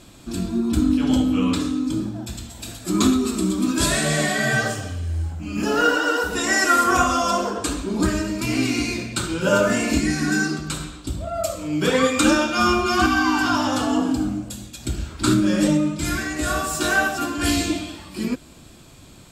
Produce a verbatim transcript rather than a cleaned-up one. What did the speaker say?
Come on, fellas. Ooh, there's nothing wrong with me loving you, baby. No, no, no. And giving yourself to me.